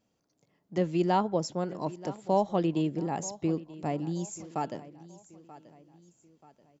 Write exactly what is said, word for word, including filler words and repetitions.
The villa was one of the four holiday villas built by Lee's father.